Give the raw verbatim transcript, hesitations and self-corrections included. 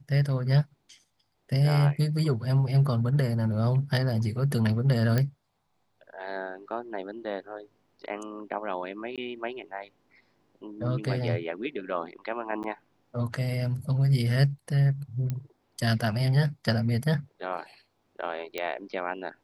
Thế thôi nhé. Thế Rồi, ví, ví dụ em em còn vấn đề nào nữa không, hay là chỉ có từng này vấn đề thôi? à, có này vấn đề thôi. Anh đau đầu em mấy mấy ngày nay, nhưng Ok. mà giờ giải quyết được rồi. Em cảm ơn anh nha. Ok em không có gì hết. Thế, chào tạm em nhé, chào tạm biệt nhé. Rồi, rồi, dạ em chào anh ạ.